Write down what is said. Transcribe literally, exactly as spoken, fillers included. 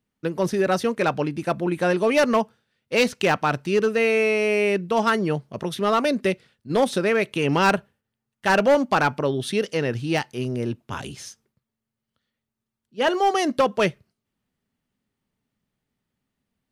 en consideración que la política pública del gobierno es que a partir de dos años aproximadamente no se debe quemar carbón para producir energía en el país. Y al momento, pues,